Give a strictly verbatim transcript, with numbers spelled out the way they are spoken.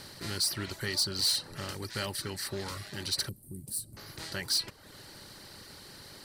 this through the paces uh, with Battlefield four in just a couple weeks. Thanks.